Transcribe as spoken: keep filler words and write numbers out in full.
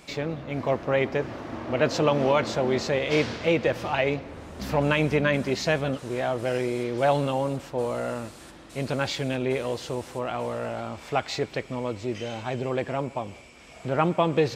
Incorporated, but that's a long word, so we say eight F I. From nineteen ninety-seven, we are very well known for internationally also for our uh, flagship technology, the hydraulic ram pump. The ram pump is